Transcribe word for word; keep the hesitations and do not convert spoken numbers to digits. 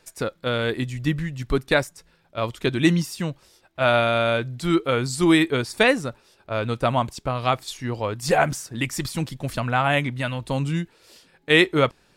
euh, et du début du podcast, euh, en tout cas de l'émission euh, de euh, Zoé euh, Sfez, euh, notamment un petit paragraphe sur euh, Diams, l'exception qui confirme la règle, bien entendu. Et euh,